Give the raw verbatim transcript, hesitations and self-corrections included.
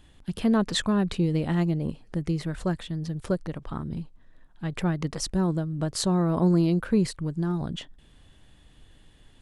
I cannot describe to you the agony that these reflections inflicted upon me. I tried to dispel them, but sorrow only increased with knowledge.